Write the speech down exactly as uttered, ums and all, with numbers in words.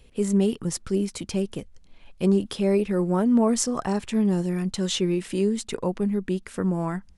His mate was pleased to take it, and he carried her one morsel after another until she refused to open her beak for more.